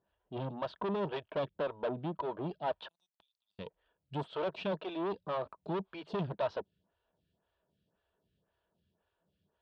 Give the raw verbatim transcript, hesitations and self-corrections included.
यह muscular retractor बल्बी को भी आच्छादित है, जो सुरक्षा के लिए आंख को पीछे हटा सकता है।